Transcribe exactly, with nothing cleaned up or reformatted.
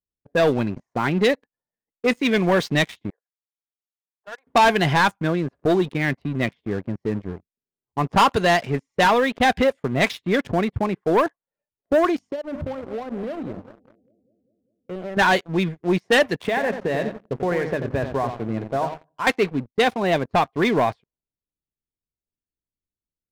L when he signed it. It's even worse next year. thirty-five point five million dollars is fully guaranteed next year against injury. On top of that, his salary cap hit for next year, twenty twenty-four, forty-seven point one million dollars. And I we we said, the chat has said, the 49ers have the best roster in the N F L. I think we definitely have a top three roster.